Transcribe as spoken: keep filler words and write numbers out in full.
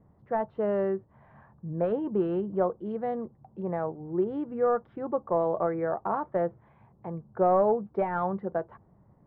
stretches. Maybe you'll even, you know, leave your cubicle or your office and go down to the